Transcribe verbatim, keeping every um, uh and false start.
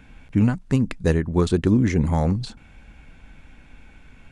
Do not think that it was a delusion, Holmes.